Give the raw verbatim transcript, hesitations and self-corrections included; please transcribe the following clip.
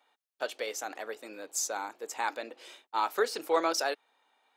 touch base on everything that's uh, that's happened. Uh, first and foremost, I